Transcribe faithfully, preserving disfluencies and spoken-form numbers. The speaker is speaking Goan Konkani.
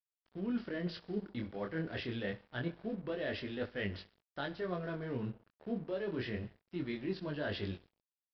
स्कूल फ्रेंड्स खूब इम्पॉर्टंट आशिल्ले आनी खूब बरे आशिल्ले फ्रेंड्स तांचे वांगडा मेळून खूब बरे भशेन ती वेगळीच मजा आशिल्ली.